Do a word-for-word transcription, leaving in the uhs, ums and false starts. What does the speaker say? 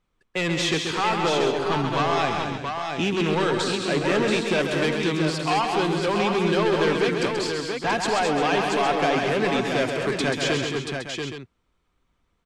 In Chicago combined, even worse, identity theft victims often don't even know they're victims. That's why LifeLock Identity Theft Protection